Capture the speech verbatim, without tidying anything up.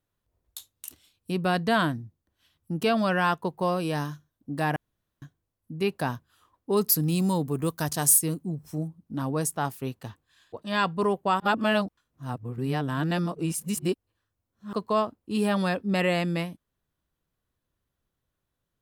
Ibadan, nke nwere akụkọ ya gara aga dịka otu n'ime obodo kachasị ukwuu na West Africa, ya bụrụkwa ha bụrụ ya la akụkọ ihe mere eme